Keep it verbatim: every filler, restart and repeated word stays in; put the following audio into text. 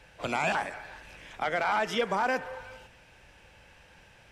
बनाया है। अगर आज ये भारत